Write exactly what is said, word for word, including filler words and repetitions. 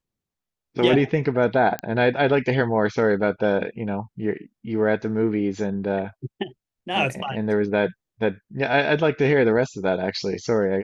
So what do Yeah. you think about that? And I'd I'd like to hear more. Sorry about the, you know, you you were at the movies and uh No, it's fine. and there was that that yeah, I, I'd like to hear the rest of that actually. Sorry,